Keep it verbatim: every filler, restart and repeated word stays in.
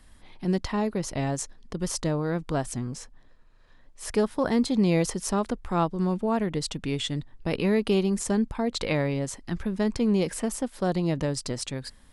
and the tigress as the bestower of blessings. Skillful engineers had solved the problem of water distribution by irrigating sun-parched areas and preventing the excessive flooding of those districts